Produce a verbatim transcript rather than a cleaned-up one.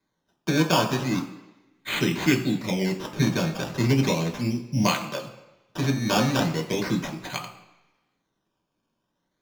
多到就是水泄不通，是这样讲，就那个走廊是满的，就是满满的都是警察。